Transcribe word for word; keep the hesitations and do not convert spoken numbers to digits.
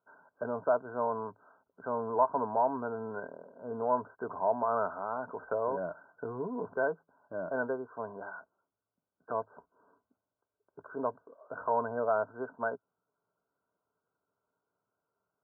En dan staat er zo'n zo'n lachende man met een enorm stuk ham aan een haak of zo. Ja. Zo, of kijk. Ja. En dan denk ik van, ja, dat... Ik vind dat gewoon een heel raar gezicht, maar...